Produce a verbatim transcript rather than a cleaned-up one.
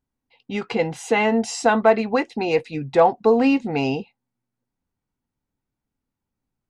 You can send somebody with me if you don't believe me.